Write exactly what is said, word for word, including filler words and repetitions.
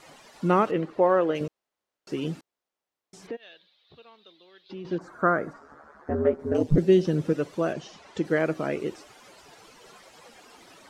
not in quarreling. Instead, put on the Lord Jesus Christ and make no provision for the flesh to gratify its